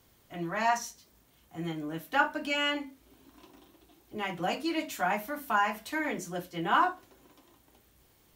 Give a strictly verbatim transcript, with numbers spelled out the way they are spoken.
and rest, and then lift up again. And I'd like you to try for five turns, lifting up